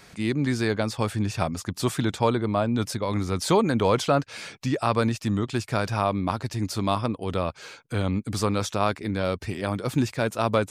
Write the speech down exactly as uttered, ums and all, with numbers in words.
geben, die sie ja ganz häufig nicht haben. Es gibt so viele tolle gemeinnützige Organisationen in Deutschland, die aber nicht die Möglichkeit haben, Marketing zu machen oder ähm, besonders stark in der P R- und Öffentlichkeitsarbeit